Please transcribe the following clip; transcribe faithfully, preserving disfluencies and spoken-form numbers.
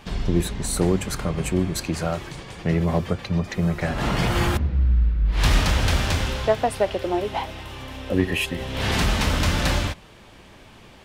अभी उसकी सोच, उसका वजूद, उसकी ज़ात मेरी मोहब्बत की मुट्ठी में कैद है। क्या फैसला किया तुम्हारी बहन? अभी कुछ नहीं।